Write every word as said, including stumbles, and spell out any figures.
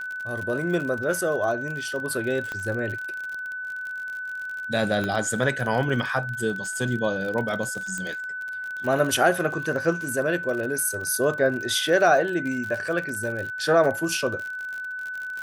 هربانين من المدرسة وقاعدين يشربوا سجاير في الزمالك. لا ده اللي على الزمالك، انا عمري ما حد بص لي ربع بصه في الزمالك. ما انا مش عارف انا كنت دخلت الزمالك ولا لسه، بس هو كان الشارع اللي بيدخلك الزمالك شارع ما فيهوش شجر.